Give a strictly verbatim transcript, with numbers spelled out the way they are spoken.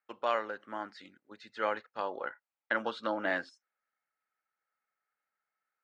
Bartlett mountain with hydraulic power, and was known as